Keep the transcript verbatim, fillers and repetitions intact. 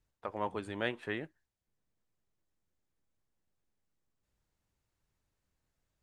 Tá com uma coisa em mente aí?